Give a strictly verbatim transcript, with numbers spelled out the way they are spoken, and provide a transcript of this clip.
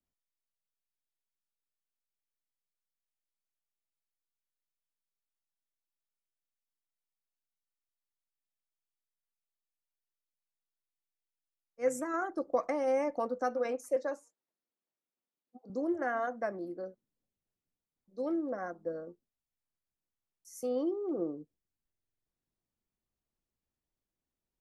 Exato, co- é, quando tá doente, você já. Do nada, amiga. Do nada. Sim.